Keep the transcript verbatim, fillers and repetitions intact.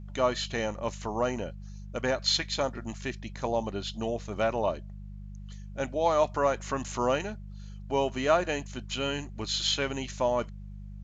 ghost town of Farina, about six hundred fifty kilometres north of Adelaide. And why operate from Farina? Well, the eighteenth of June was the seventy-five